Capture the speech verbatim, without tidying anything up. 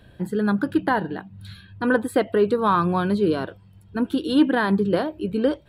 മനസ്സിൽ നമുക്ക് കിട്ടാറില്ല. നമ്മളത് സെപ്പറേറ്റ് വാങ്ങുകയാണ് ചെയ്യാറ്. നമുക്ക് ഈ ബ്രാൻഡിൽ ഇതിൽ